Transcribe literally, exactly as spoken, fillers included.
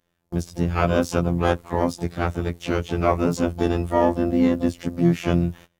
Mister Tejada said the Red Cross, the Catholic Church, and others have been involved in the aid distribution.